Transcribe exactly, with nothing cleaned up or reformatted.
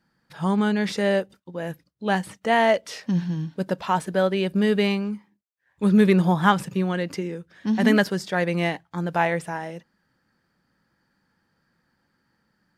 home ownership, with less debt, mm-hmm. with the possibility of moving, with moving the whole house if you wanted to. Mm-hmm. I think that's what's driving it on the buyer side.